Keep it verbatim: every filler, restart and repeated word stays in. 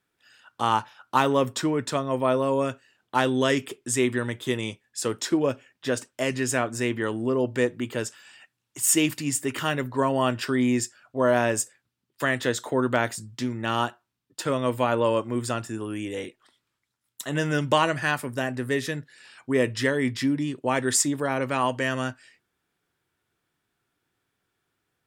Uh, I love Tua Tagovailoa. I like Xavier McKinney. So Tua just edges out Xavier a little bit because safeties, they kind of grow on trees, whereas franchise quarterbacks do not. Tagovailoa moves on to the Elite Eight. And in the bottom half of that division, we had Jerry Jeudy, wide receiver out of Alabama.